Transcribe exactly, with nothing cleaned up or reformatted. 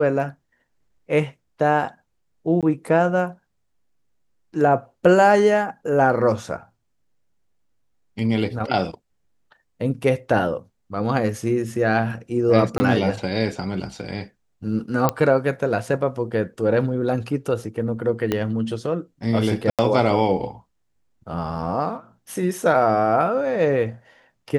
Venezuela está ubicada la playa La Rosa? En el No. estado. ¿En qué estado? Vamos a decir si has ido a Esa me la playa. sé, esa me la sé. N- No creo que te la sepa porque tú eres muy blanquito, así que no creo que lleves mucho sol. En el Así que estado no vale. Carabobo. Ah, sí sabe.